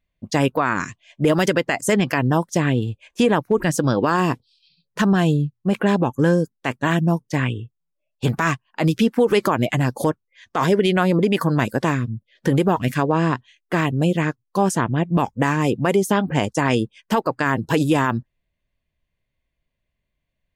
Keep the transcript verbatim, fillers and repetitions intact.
ใจกว่าเดี๋ยวมันจะไปแตะเส้นในการนอกใจที่เราพูดกันเสมอว่าทำไมไม่กล้าบอกเลิกแต่กล้านอกใจเห็นป่ะอันนี้พี่พูดไว้ก่อนในอนาคตต่อให้วันนี้น้องยังไม่ได้มีคนใหม่ก็ตามถึงได้บอกไงคะว่าการไม่รักก็สามารถบอกได้ไม่ได้สร้างแผลใจเท่ากับการพยายาม